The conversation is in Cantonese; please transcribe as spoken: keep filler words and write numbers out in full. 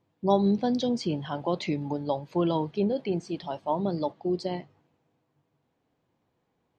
我五分鐘前行過屯門龍富路，見到電視台訪問六姑姐